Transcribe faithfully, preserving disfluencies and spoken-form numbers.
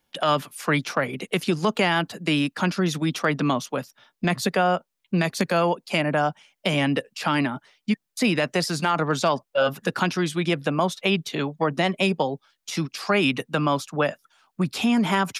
of free trade. If you look at the countries we trade the most with, Mexico, Mexico, Canada, and China, you see that this is not a result of the countries we give the most aid to were then able to trade the most with. We can have